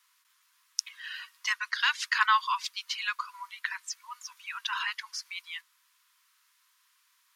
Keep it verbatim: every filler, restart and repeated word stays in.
Der Begriff kann auch auf die Telekommunikation sowie Unterhaltungsmedien